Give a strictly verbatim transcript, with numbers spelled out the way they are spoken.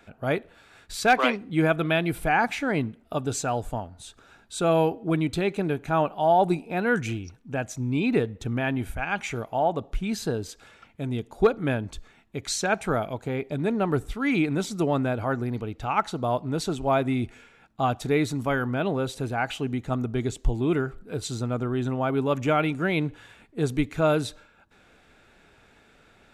right? Second, right. you have the manufacturing of the cell phones. So when you take into account all the energy that's needed to manufacture all the pieces and the equipment, et cetera, okay? And then number three, and this is the one that hardly anybody talks about, and this is why the uh, today's environmentalist has actually become the biggest polluter. This is another reason why we love Johnny Green, is because